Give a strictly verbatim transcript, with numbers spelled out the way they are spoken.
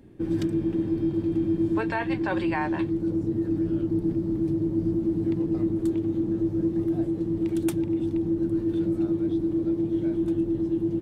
Boa tarde, muito obrigada.